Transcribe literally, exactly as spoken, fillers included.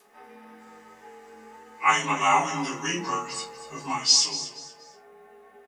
I am allowing the rebirth of my soul.